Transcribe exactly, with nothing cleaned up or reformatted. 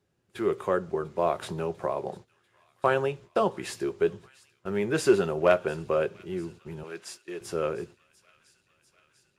through a cardboard box, no problem. Finally, don't be stupid. I mean, this isn't a weapon, but you, you know, it's it's a it,